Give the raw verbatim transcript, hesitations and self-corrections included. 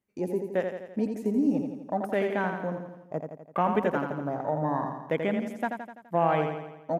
Ja sitten, miksi niin? Onko se ikään kuin, että kampitetaan tätä meidän omaa tekemistä, vai onko